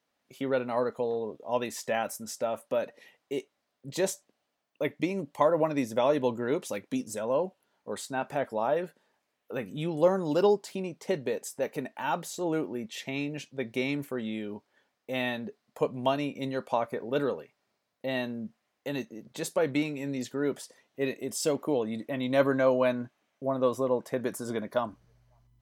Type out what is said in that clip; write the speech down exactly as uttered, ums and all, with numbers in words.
he read an article, all these stats and stuff, but it just like being part of one of these valuable groups like Beat Zello or Snap Pack Live, like you learn little teeny tidbits that can absolutely change the game for you and put money in your pocket literally. And and it, it just by being in these groups, it, it's so cool. You, and you never know when one of those little tidbits is going to come.